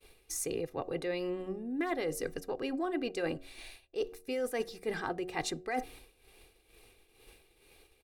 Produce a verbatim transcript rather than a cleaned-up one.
see if what we're doing matters or if it's what we want to be doing. It feels like you can hardly catch a breath.